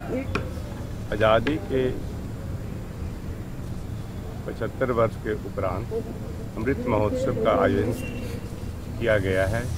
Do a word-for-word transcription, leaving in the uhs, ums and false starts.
आज़ादी के पचहत्तर वर्ष के उपरांत अमृत महोत्सव का आयोजन किया गया है।